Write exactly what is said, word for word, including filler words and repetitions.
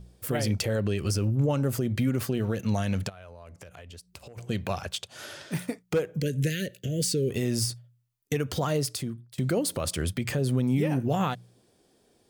phrasing right. terribly. It was a wonderfully, beautifully written line of dialogue that I just totally botched. but but that also is, it applies to to Ghostbusters, because when you yeah. watch